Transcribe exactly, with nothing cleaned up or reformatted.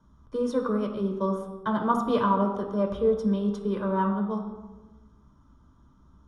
These are great evils, and it must be added that they appear to me to be irremediable.